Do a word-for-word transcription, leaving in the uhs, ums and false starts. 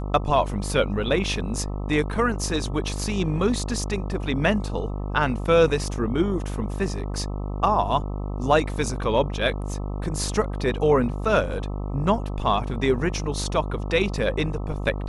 Apart from certain relations, the occurrences which seem most distinctively mental and furthest removed from physics are, like physical objects, constructed or inferred, not part of the original stock of data in the perfected